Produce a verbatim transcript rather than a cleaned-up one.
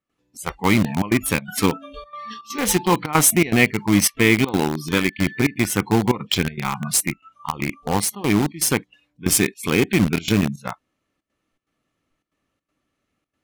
za koji nema licencu. Sve se to kasnije nekako ispeglalo uz veliki pritisak ogorčene javnosti, ali ostao je utisak da se slepim držanjem za